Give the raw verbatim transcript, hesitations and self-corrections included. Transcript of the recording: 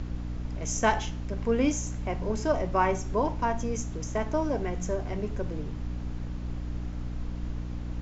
As such, the police have also advised both parties to settle the matter amicably.